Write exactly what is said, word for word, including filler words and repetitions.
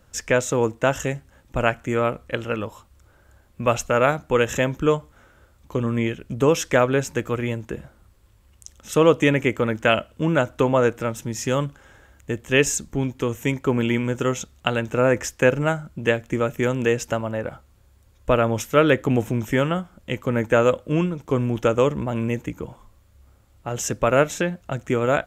escaso voltaje para activar el reloj. Bastará, por ejemplo, con unir dos cables de corriente. Solo tiene que conectar una toma de transmisión de tres punto cinco milímetros a la entrada externa de activación de esta manera. Para mostrarle cómo funciona, he conectado un conmutador magnético. Al separarse, activará